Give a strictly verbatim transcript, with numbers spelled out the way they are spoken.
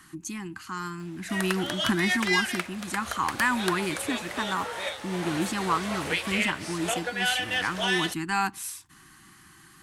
健康，说明可能是我水平比较好，但我也确实看到，嗯，有一些网友分享过一些故事，然后我觉得。